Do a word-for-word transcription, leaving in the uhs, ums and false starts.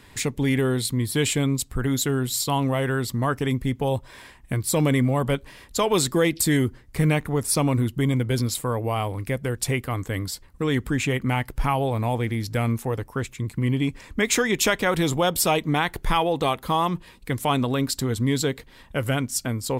worship leaders, musicians, producers, songwriters, marketing people, and so many more. But it's always great to connect with someone who's been in the business for a while and get their take on things. Really appreciate Mac Powell and all that he's done for the Christian community. Make sure you check out his website, mac powell dot com. You can find the links to his music, events, and social